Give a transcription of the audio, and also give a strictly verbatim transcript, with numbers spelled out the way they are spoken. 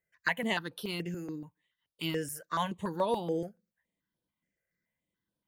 I can have a kid who is on parole